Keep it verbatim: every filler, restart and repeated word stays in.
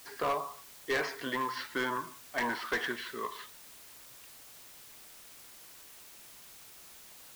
Erster Erstlingsfilm eines Regisseurs.